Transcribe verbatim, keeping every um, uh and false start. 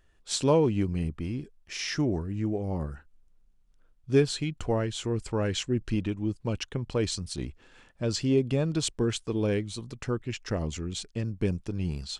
Slow you may be, sure you are. This he twice or thrice repeated with much complacency, as he again dispersed the legs of the Turkish trousers and bent the knees.